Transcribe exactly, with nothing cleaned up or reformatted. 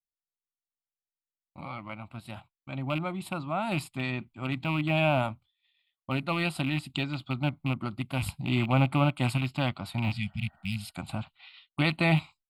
Ah, bueno, pues ya. Bueno, igual me avisas, ¿va? Este, ahorita voy a ahorita voy a salir, si quieres después me me platicas. Y bueno, qué bueno que ya saliste de vacaciones y para que puedas descansar. Cuídate.